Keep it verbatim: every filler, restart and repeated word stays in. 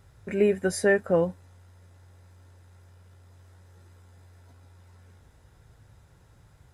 Leave the circle.